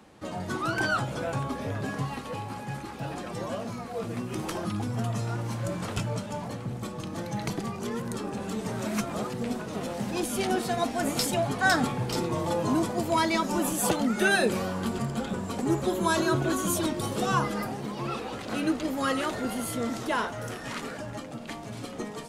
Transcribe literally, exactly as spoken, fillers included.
Ici, nous sommes en position un. Nous pouvons aller en position deux. Nous pouvons aller en position trois. Et nous pouvons aller en position quatre.